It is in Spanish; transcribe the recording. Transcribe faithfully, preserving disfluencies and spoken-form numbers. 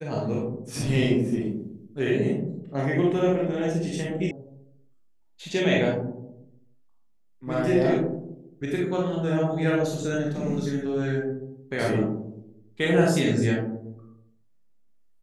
Dejando. Sí, sí. Sí. ¿A qué cultura pertenece Chichén Itzá? Chichimega. ¿Viste que, Maya. viste que cuando nos dejamos guiar no suceden estos acontecimientos de pegarla? Sí. ¿Qué es la ciencia?